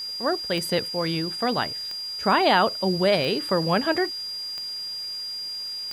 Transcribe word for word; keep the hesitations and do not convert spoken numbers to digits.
or replace it for you for life. Try out Away for one hundred